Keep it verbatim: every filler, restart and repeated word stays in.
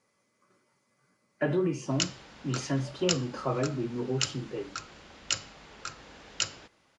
Adolescent, il s'inspire du travail de Muro Shimpei.